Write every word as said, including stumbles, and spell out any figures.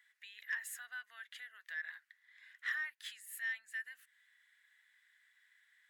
بی‌عصا و واکر رو دارن. هر کی زنگ زده